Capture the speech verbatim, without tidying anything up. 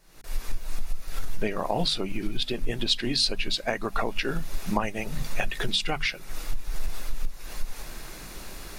They are also used in industries such as agriculture, mining, and construction.